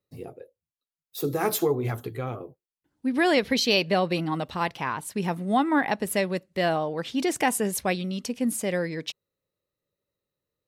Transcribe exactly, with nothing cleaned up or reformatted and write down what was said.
of it. So that's where we have to go. We really appreciate Bill being on the podcast. We have one more episode with Bill where he discusses why you need to consider your